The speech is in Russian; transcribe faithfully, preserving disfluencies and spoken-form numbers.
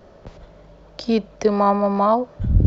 кит ты мама мал